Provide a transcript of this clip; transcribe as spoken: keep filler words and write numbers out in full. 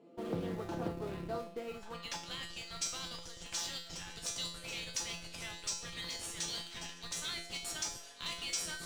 Recover those days when you're slacking, I'm follow cause you shook, but still create a bank account, no reminiscing. Look, when times get tough, I get tough.